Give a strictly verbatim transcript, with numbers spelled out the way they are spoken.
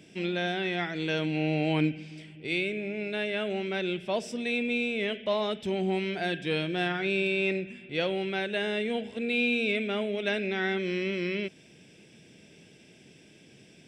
لا يعلمون إن يوم الفصل ميقاتهم أجمعين يوم لا يغني مولى عن